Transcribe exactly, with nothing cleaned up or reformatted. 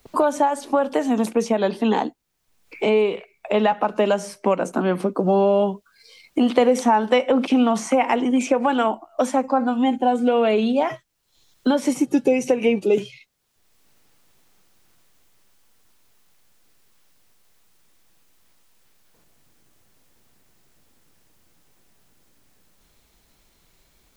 cosas fuertes, en especial al final. Eh, en la parte de las esporas también fue como interesante, aunque no sé, al inicio, bueno, o sea, cuando mientras lo veía, no sé si tú te viste el gameplay.